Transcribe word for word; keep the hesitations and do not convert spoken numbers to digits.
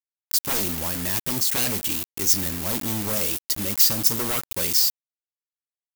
explain why mapping strategy is an enlightening way to make sense of the workplace